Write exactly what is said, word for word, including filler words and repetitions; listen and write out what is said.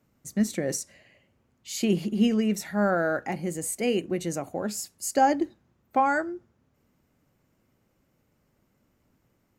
his mistress, she he leaves her at his estate, which is a horse stud farm.